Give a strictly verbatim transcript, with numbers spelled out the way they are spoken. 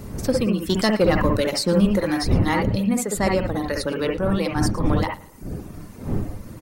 Esto significa que la cooperación internacional es necesaria para resolver problemas como la